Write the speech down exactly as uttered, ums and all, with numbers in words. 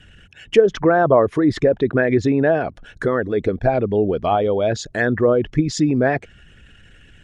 Just grab our free Skeptic Magazine app, currently compatible with iOS, Android, P C, Mac,